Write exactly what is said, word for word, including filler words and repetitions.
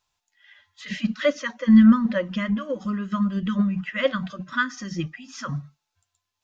Ce fut très certainement un cadeau relevant de dons mutuels entre princes et puissants.